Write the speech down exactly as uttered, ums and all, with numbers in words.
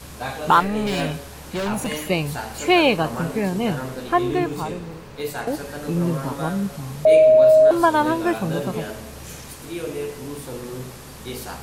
막내, 연습생, 최애 같은 표현은 한글 발음으로 읽는다고 합니다. 한만한 한글 정보서가